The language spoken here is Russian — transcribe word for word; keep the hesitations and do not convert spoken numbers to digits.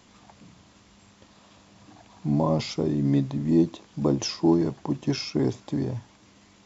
маша и медведь большое путешествие